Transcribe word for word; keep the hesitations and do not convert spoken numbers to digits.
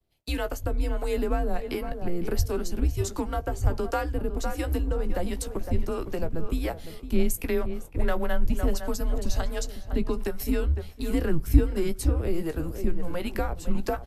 y una tasa también muy elevada en el resto de los servicios, con una tasa total de reposición del noventa y ocho por ciento de la plantilla, que es, creo, una buena noticia después de muchos años de contención y de reducción, de hecho, eh, de reducción numérica absoluta